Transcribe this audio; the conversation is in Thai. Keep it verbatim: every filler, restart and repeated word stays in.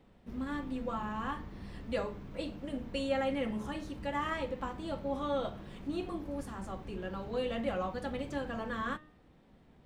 มากดีวะเดี๋ยวอีกหนึ่งปีอะไรเนี่ยเดี๋ยวมึงค่อยคิดก็ได้ไปปาร์ตี้กับกูเหอะนี่มึงกูสาสอบติดแล้วนะเว้ยแล้วเดี๋ยวเราก็จะไม่ได้เจอกันแล้วนะ